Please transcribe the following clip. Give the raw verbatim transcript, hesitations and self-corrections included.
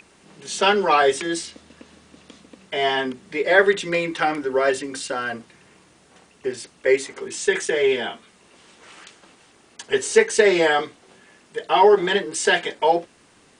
the sun rises, and the average mean time of the rising sun is basically six A M At six A M, the hour, minute, and second